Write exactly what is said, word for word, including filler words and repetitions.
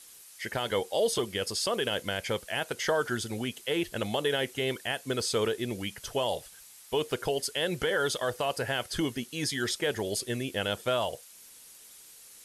Chicago also gets a Sunday night matchup at the Chargers in Week eight and a Monday night game at Minnesota in Week twelve. Both the Colts and Bears are thought to have two of the easier schedules in the N F L.